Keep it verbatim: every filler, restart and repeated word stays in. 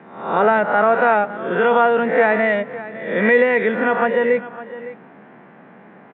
అలా తర్వాత హుజురాబాద్ నుంచి ఆయన ఎమ్మెల్యే గెలిచిన పంచాలి